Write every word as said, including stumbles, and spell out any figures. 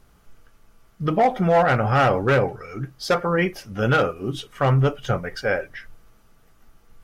The Baltimore and Ohio Railroad separates The Nose from the Potomac's edge.